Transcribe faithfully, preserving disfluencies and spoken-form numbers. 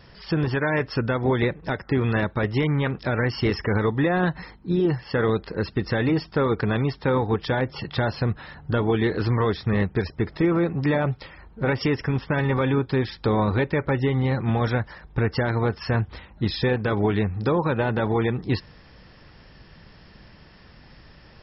назіраецца даволі актыўнае падзенне расійскага рубля, і сярод спецыялістаў, эканамістаў гучаць часам даволі змрочныя перспектывы для расійскай нацыянальнай валюты, што гэтае падзенне можа працягвацца яшчэ даволі доўга, да, даволі істотна.